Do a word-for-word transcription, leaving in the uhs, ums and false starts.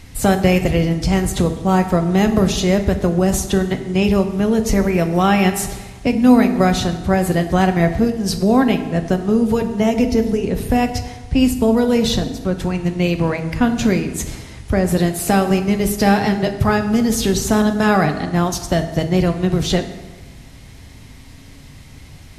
Sunday that it intends to apply for membership at the Western NATO military alliance, ignoring Russian President Vladimir Putin's warning that the move would negatively affect peaceful relations between the neighboring countries. President Sauli Niinistö and Prime Minister Sanna Marin announced that the NATO membership